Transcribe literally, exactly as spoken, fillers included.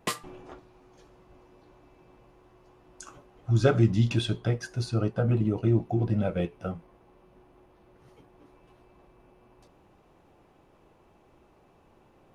Vous avez dit que ce texte serait amélioré au cours des navettes.